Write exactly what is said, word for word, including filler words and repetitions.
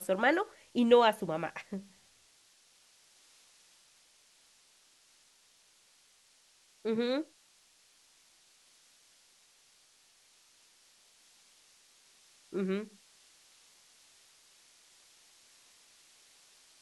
su hermano y no a su mamá. Ujú. Ujú.